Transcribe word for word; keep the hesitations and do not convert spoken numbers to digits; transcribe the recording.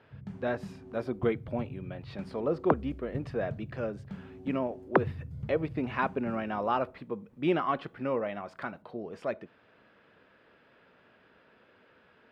That's that's a great point you mentioned. So let's go deeper into that because, you know, with everything happening right now, a lot of people being an entrepreneur right now is kind of cool. It's like the